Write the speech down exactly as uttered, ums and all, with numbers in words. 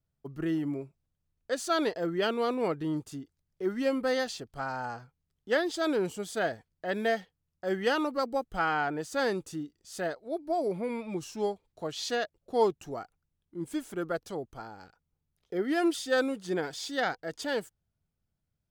Obere yi mu, esiane awia no ano ɔden nti, ewiem bɛyɛ hye paa. Yɛnhyɛ ne nso sɛ ɛnɛ awia no bɛbɔ paa ne san nti sɛ wobɔ wo ho musuo kɔhyɛ kootu a mfifire bɛtew paa. Ewiem hye no gyina hye a ɛkyɛn